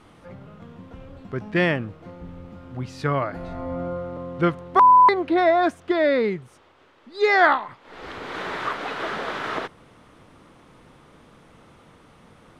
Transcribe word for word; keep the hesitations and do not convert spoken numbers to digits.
But then we saw it. The f***ing Cascades! Yeah!